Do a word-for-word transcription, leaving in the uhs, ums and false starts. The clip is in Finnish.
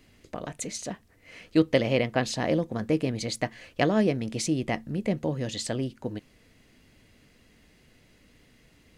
palatsissa. Juttele heidän kanssaan elokuvan tekemisestä ja laajemminkin siitä, miten pohjoisessa liikkuminen